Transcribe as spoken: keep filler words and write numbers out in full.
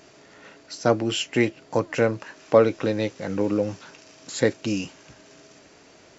Sabu Street, Outram Polyclinic and Lorong Stangee.